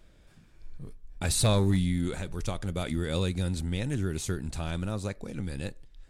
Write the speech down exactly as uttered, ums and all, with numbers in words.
I saw where you had, were talking about you were L A Guns manager at a certain time, and I was like, wait a minute.